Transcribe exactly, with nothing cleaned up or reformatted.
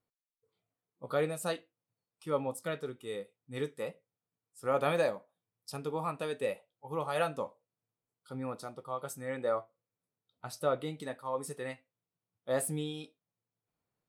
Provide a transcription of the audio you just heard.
おかえりなさい。今日はもう疲れとるけ、寝るって？それはダメだよ。ちゃんとご飯食べて、お風呂入らんと。髪もちゃんと乾かして寝るんだよ。明日は元気な顔を見せてね。おやすみー。